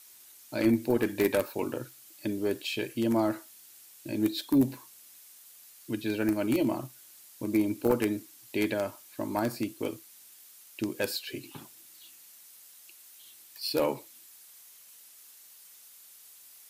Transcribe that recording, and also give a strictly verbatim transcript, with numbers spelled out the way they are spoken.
uh, imported data folder in which uh, E M R, in which Sqoop, which is running on E M R, will be importing data from MySQL to S three. So